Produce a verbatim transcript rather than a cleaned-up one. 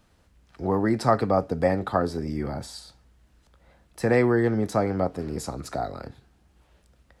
where we talk about the banned cars of the U S. Today we're going to be talking about the Nissan Skyline.